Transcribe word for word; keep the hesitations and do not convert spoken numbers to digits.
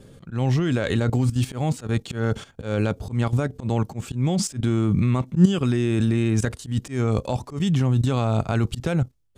L'enjeu et la, et la grosse différence avec euh, euh, la première vague pendant le confinement, c'est de maintenir les, les activités euh, hors Covid, j'ai envie de dire, à, à l'hôpital.